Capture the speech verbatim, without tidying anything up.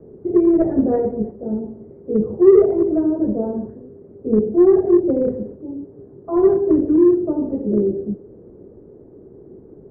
Leren en bij te staan, in goede en kwade dagen, in voor- en tegenspoed, alle seizoenen van het leven.